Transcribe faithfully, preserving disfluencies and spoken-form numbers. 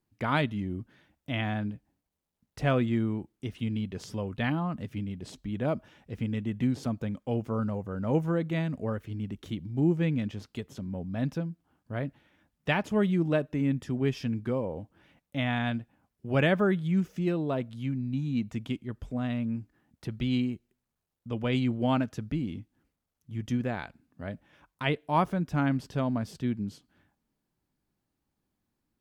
guide you and tell you if you need to slow down, if you need to speed up, if you need to do something over and over and over again, or if you need to keep moving and just get some momentum, right? That's where you let the intuition go. And whatever you feel like you need to get your playing to be the way you want it to be, you do that, right? I oftentimes tell my students,